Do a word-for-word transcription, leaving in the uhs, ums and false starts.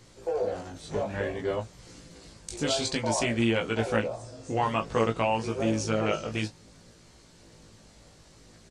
Yeah, it's getting ready to go. It's interesting to see the uh, the different warm-up protocols of these uh, of these